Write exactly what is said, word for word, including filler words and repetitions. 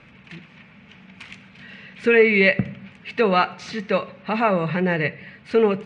それゆえ人は父と母を離れ、その